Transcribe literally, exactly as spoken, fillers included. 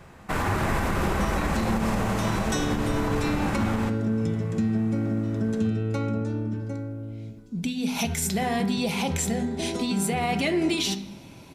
Die Häcksler, die häckseln, die sägen, die